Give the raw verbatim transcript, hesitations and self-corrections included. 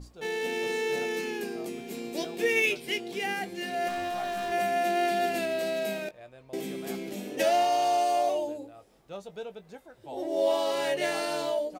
We'll be together. And then Malia Mathis. No. And, uh, does a bit of a different ball. What else?